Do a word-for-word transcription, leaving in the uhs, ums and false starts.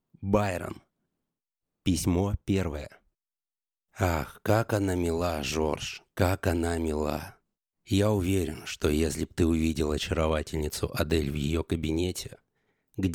Байрон. Письмо первое. Ах, как она мила, Жорж, как она мила. Я уверен, что если б ты увидел очаровательницу Адель в ее кабинете,